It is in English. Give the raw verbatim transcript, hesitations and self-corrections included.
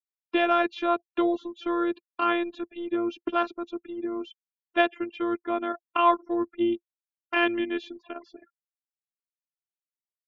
Deadeye shot, Dawson turret, ion torpedoes, plasma torpedoes, veteran turret gunner, R four P, and munitions failsafe.